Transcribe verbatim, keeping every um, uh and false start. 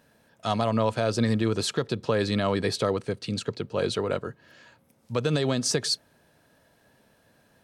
Um, I don't know if it has anything to do with the scripted plays. You know, they start with fifteen scripted plays or whatever. But then they went six